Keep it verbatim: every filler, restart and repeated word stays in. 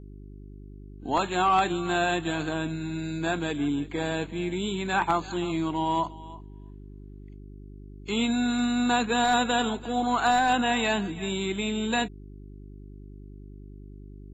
وجعلنا جهنم للكافرين حصيرا إن هذا القرآن يهدي للتي